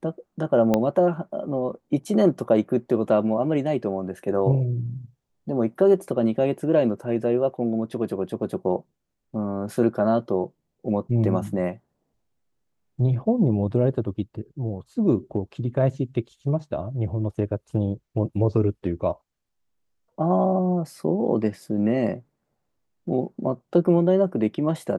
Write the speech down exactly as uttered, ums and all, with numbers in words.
だ、だからもうまた、あの、いちねんとか行くってことはもうあんまりないと思うんですけうど、ん。でもいっかげつとかにかげつぐらいの滞在は今後もちょこちょこちょこちょこ、うん、するかなと思ってますうん。ね。日本に戻られた時って、もうすぐこう切り返しって聞きました？日本の生活にも戻るっていうか。ああ、そうですね。もう全く問題なくできました